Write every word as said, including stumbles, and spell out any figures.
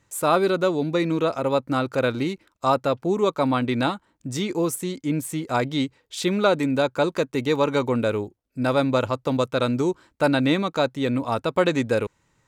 ಸಾವಿರದ ಒಂಬೈನೂರ ಅರವತ್ನಾಲ್ಕರಲ್ಲಿ, ಆತ ಪೂರ್ವ ಕಮಾಂಡಿನ ಜಿಒಸಿ ಇನ್ ಸಿ ಆಗಿ ಶಿಮ್ಲಾದಿಂದ ಕಲ್ಕತ್ತೆಗೆ ವರ್ಗಗೊಂಡರು, ನವೆಂಬರ್ ಹತ್ತೊಂಬತ್ತರಂದು ತನ್ನ ನೇಮಕಾತಿಯನ್ನು ಆತ ಪಡೆದಿದ್ದರು.